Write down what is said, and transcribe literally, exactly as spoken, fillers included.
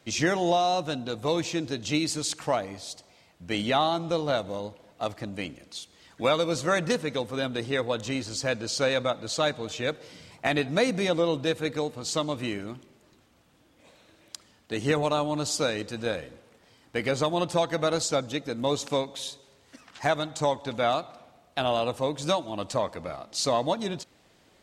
Is your love and devotion to Jesus Christ beyond the level of convenience? Well, it was very difficult for them to hear what Jesus had to say about discipleship, and it may be a little difficult for some of you to hear what I want to say today, because I want to talk about a subject that most folks haven't talked about and a lot of folks don't want to talk about. So I want you to